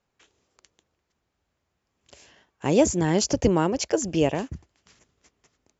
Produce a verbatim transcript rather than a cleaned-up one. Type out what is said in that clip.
а я знаю что ты мамочка сбера